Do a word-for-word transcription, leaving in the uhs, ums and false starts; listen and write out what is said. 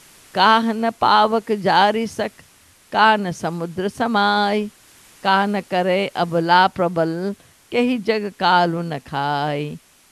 काहन पावक जारी सक, कान समुद्र समाय। कान करे अबला प्रबल, कही जग कालु न खाय।